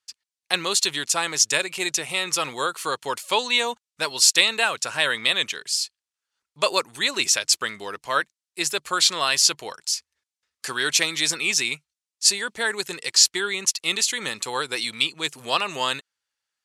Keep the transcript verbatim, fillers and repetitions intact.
And most of your time is dedicated to hands-on work for a portfolio that will stand out to hiring managers. But what really sets Springboard apart is the personalized support. Career change isn't easy, so you're paired with an experienced industry mentor that you meet with one-on-one